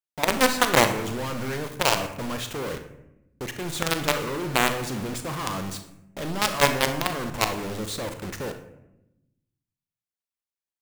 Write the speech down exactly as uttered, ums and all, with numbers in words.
Countless lovers wandering afar from my story, which concerns our early battles against the Hans and not our more modern problems of self-control.